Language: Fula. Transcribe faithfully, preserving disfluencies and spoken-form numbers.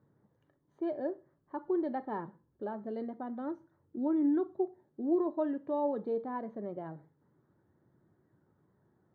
C E hakkunde Dakar place de l'indépendance woni nokku wuro hollitowo jeytare Sénégal